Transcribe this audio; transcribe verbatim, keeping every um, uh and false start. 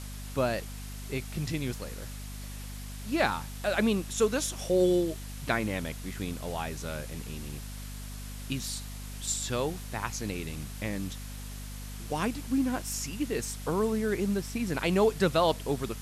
but it continues later. Yeah, I mean, so this whole dynamic between Eliza and Amy is so fascinating, and why did we not see this earlier in the season? I know it developed over the